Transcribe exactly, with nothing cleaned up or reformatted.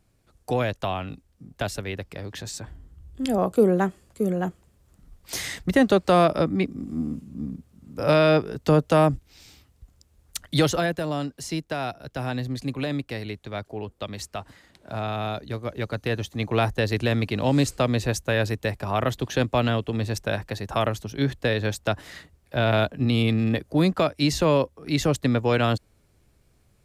koetaan tässä viitekehyksessä. Joo, kyllä, kyllä. Miten tota, mi, ö, tota, jos ajatellaan sitä tähän esimerkiksi niin kuin lemmikkeihin liittyvää kuluttamista, ää, joka, joka tietysti niin kuin lähtee siitä lemmikin omistamisesta ja sitten ehkä harrastukseen paneutumisesta ja ehkä siitä harrastusyhteisöstä, ää, niin kuinka iso, isosti me voidaan